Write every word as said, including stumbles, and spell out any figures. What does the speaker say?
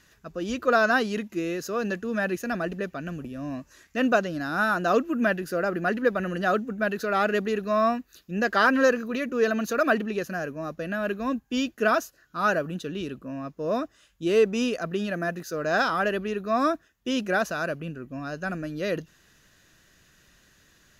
அப்போ ஈக்குவலாக தான் இருக்குது. ஸோ இந்த டூ மேட்ரிக்ஸை நான் மல்டிப்ளை பண்ண முடியும். தென் பார்த்தீங்கன்னா அந்த அவுட்புட் மேட்ரிக்ஸோட அப்படி மல்டிப்ளை பண்ண முடிஞ்சு அவுட்புட் மேட்ரிக்ஸோட ஆர்டர் எப்படி இருக்கும்? இந்த கார்னரில் இருக்கக்கூடிய டூ எலமெண்ட்ஸோட மல்டிப்ளிகேஷனாக இருக்கும். அப்போ என்ன இருக்கும்? பி கிராஸ் ஆர் அப்படின்னு சொல்லி இருக்கும். அப்போது ஏபி அப்படிங்கிற மேட்ரிக்ஸோட ஆர்டர் எப்படி இருக்கும்? பி கிராஸ் ஆர் அப்படின்னு இருக்கும். அதுதான் நம்ம இங்கே எடுத்து